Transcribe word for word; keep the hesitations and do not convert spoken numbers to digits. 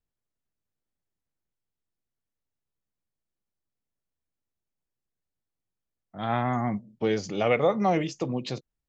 Ah, pues la verdad no he visto muchas